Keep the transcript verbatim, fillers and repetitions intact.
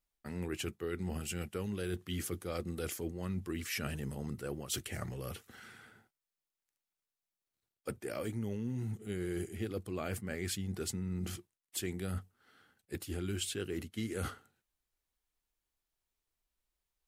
Richard Burton, hvor han synger, Don't let it be forgotten that for one brief shiny moment there was a Camelot. Og der er jo ikke nogen øh, heller på Life Magazine, der sådan tænker, at de har lyst til at redigere